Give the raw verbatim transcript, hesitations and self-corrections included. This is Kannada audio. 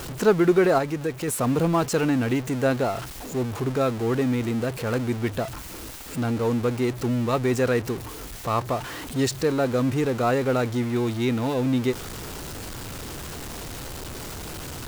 ಚಿತ್ರ ಬಿಡುಗಡೆ ಆಗಿದ್ದಕ್ಕೆ ಸಂಭ್ರಮಾಚರಣೆ ನಡೀತಿದ್ದಾಗ ಒಬ್ಬ ಹುಡುಗ ಗೋಡೆ ಮೇಲಿಂದ ಕೆಳಗೆ ಬಿದ್ದುಬಿಟ್ಟ. ನಂಗೆ ಅವನ ಬಗ್ಗೆ ತುಂಬ ಬೇಜಾರಾಯಿತು. ಪಾಪ ಎಷ್ಟೆಲ್ಲ ಗಂಭೀರ ಗಾಯಗಳಾಗಿವೆಯೋ ಏನೋ ಅವನಿಗೆ.